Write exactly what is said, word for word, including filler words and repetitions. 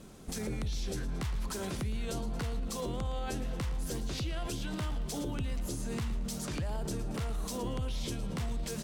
Дышит в крови алкоголь. Зачем же нам улицы, взгляды прохожих, будто